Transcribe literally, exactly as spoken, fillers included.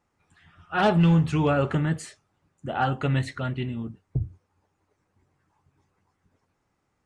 I have known true alchemists, the alchemist continued.